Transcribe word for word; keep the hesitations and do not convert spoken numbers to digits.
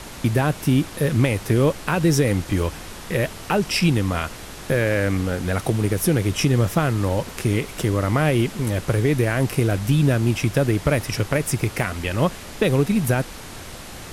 i dati eh, meteo, ad esempio eh, al cinema, ehm, nella comunicazione che i cinema fanno, che, che oramai eh, prevede anche la dinamicità dei prezzi, cioè prezzi che cambiano, vengono utilizzati